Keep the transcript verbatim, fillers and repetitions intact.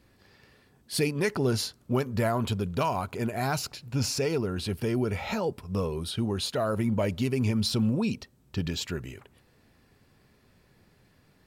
Saint Nicholas went down to the dock and asked the sailors if they would help those who were starving by giving him some wheat to distribute.